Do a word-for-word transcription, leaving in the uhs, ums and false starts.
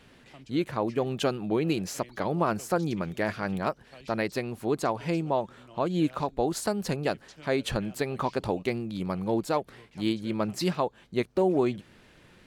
以求用盡每年十九萬新移民嘅限額，但係政府就希望可以確保申請人係循正確嘅途徑移民澳洲，而移民之後亦都會